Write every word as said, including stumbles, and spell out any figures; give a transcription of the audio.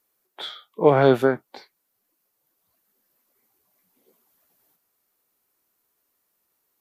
אוהבת.